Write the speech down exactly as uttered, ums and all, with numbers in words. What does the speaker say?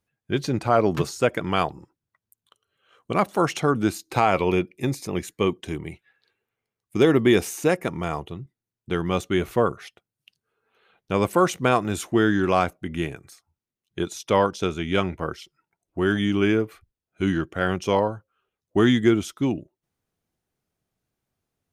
It's entitled The Second Mountain. When I first heard this title, it instantly spoke to me. For there to be a second mountain, there must be a first. Now, the first mountain is where your life begins. It starts as a young person, where you live, who your parents are, where you go to school.